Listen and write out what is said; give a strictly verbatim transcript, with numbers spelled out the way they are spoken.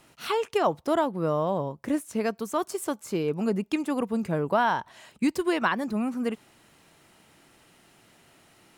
할 게 없더라고요. 그래서 제가 또 서치 서치 뭔가 느낌적으로 본 결과 유튜브에 많은 동영상들이